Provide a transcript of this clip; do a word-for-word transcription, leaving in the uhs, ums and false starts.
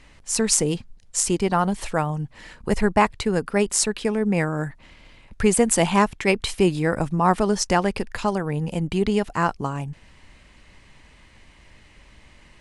Circe, seated on a throne, with her back to a great circular mirror, presents a half-draped figure of marvelous delicate coloring and beauty of outline.